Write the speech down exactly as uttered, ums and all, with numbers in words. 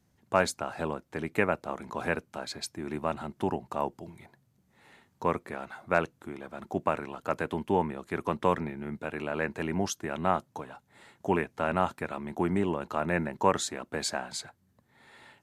Paistaa heloitteli kevätaurinko herttaisesti yli vanhan Turun kaupungin. Korkean, välkkyilevän kuparilla katetun tuomiokirkon tornin ympärillä lenteli mustia naakkoja, kuljettaen ahkerammin kuin milloinkaan ennen korsia pesäänsä.